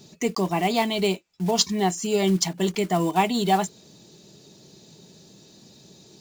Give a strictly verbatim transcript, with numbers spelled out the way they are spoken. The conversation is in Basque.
Teko garaian ere bost nazioen txapelketa ugari irabaz